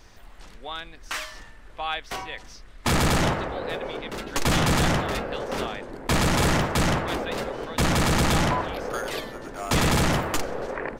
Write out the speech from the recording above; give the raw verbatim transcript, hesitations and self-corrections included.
one five six. Multiple enemy infantry on the hillside. Request that you approach the east.